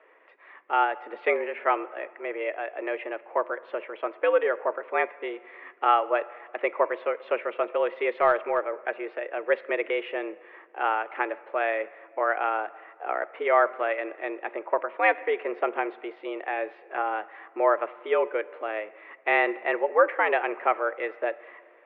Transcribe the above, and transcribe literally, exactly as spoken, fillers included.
Uh, to distinguish it from uh, maybe a, a notion of corporate social responsibility or corporate philanthropy, uh, what I think corporate so social responsibility, C S R, is more of a, as you say, a risk mitigation uh, kind of play, or, uh, or a P R play, and, and I think corporate philanthropy can sometimes be seen as uh, more of a feel-good play. And, and what we're trying to uncover is that